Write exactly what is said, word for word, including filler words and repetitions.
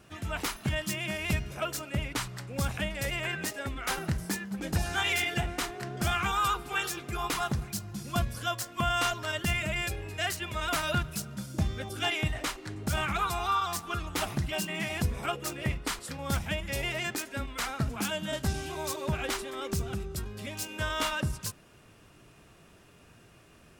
ضحك لي بحضنك وحيب دمعة متخيلة رعوف القمر واتخبى لي بنجمات متخيلة رعوف الضحك لي بحضنك وحيب دمعة وعلى دموعك اضحك الناس